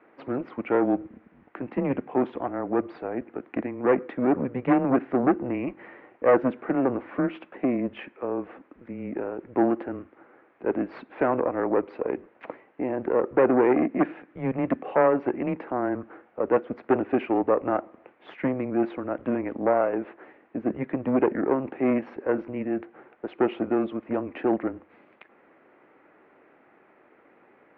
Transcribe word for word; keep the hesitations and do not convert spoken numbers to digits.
which I will continue to post on our website, but getting right to it, we begin with the litany as is printed on the first page of the uh, bulletin that is found on our website. And uh, by the way, if you need to pause at any time, uh, that's what's beneficial about not streaming this or not doing it live, is that you can do it at your own pace as needed, especially those with young children.